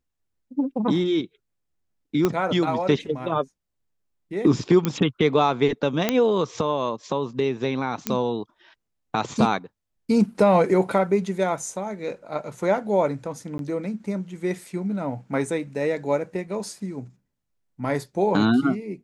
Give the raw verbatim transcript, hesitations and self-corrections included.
E, e os Cara, da filmes, hora você chegou a, demais. E? os filmes você chegou a ver também ou só, só os desenhos lá, E- só o- a e- saga? Então, eu acabei de ver a saga, a- foi agora, então assim, não deu nem tempo de ver filme, não. Mas a ideia agora é pegar os filmes. Mas, porra, Ah, que,